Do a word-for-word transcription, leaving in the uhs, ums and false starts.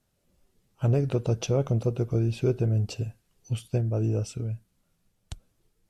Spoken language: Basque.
Anekdotatxo bat kontatuko dizuet hementxe, uzten badidazue.